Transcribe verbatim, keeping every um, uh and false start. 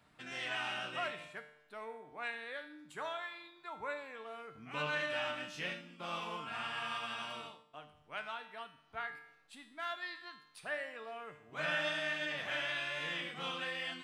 In the alley. I shipped away and joined a whaler, bully down in Shinbo now. And when I got back, she'd married a tailor. Way, hey, bully in